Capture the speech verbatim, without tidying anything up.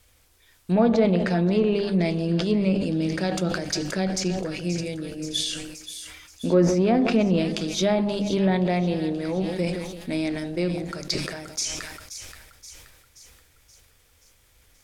Moja ni kamili na nyingine imekatwa katikati, kwa hivyo ni nusu. Ngozi yake ni ya kijani ila ndani ni meupe na yana mbegu katikati.